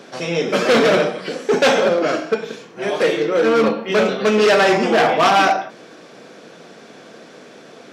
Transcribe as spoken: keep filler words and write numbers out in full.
เท่หรือแบบเนี่ยเตะด้วยมันมันมีอะไรที่แบบว่า